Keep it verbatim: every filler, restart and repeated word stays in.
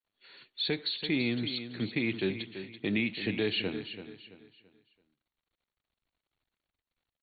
Six teams competed in each edition.